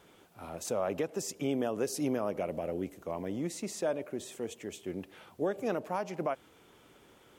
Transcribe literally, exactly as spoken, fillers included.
Uh, so I get this email. This email I got about a week ago. I'm a U C Santa Cruz first-year student working on a project about